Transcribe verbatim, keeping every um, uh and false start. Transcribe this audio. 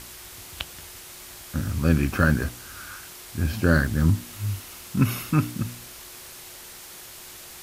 Lindy trying to distract him.